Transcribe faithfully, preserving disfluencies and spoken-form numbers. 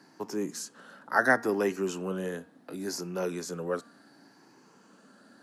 Celtics. I got the Lakers winning against the Nuggets in the West.